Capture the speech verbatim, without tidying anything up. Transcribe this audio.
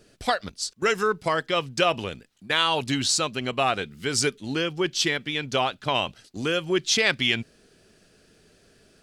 Apartments, River Park of Dublin. Now do something about it. Visit live with champion dot com. Live with Champion.